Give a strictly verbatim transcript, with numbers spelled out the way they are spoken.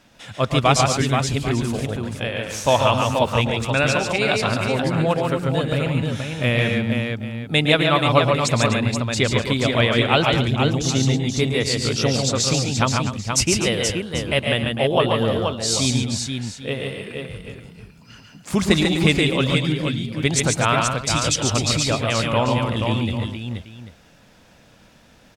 Og det var selvfølgelig en kæmpe udfordring for ham og for Bengals. Men altså okay, altså han får en hurtigt ført ned banen. Men jeg vil nok holde på ekstremanden til at blokere, og jeg vil aldrig nogensinde i den der situation, så sent i kampen, tillade, at man overlader sin fuldstændig ukendte og lige venstre guard til at skulle håndtere Aaron Donald alene.